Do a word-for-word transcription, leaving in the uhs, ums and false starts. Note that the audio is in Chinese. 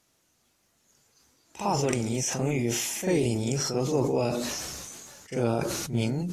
帕索里尼曾与费里尼合作过这名